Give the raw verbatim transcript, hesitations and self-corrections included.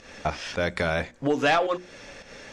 Ah, that guy. Well, that one